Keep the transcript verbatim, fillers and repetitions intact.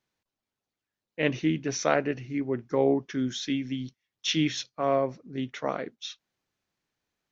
And he decided he would go to see the chiefs of the tribes.